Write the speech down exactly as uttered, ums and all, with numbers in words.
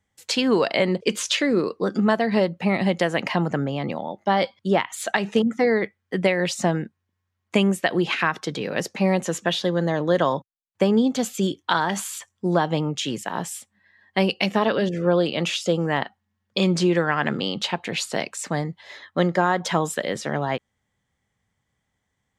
too. And it's true. Motherhood, parenthood doesn't come with a manual. But yes, I think there, there are some things that we have to do as parents, especially when they're little. They need to see us loving Jesus. I, I thought it was really interesting that in Deuteronomy chapter six, when, when God tells the Israelites,